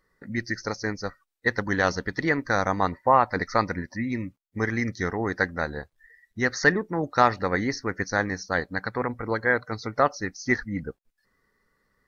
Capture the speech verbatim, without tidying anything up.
битвы экстрасенсов. Это были Аза Петренко, Роман Фат, Александр Литвин, Мерлин Керо и так далее. И абсолютно у каждого есть свой официальный сайт, на котором предлагают консультации всех видов.